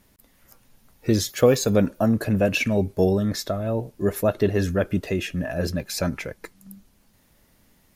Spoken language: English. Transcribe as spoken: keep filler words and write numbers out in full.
His choice of an unconventional bowling style reflected his reputation as an eccentric.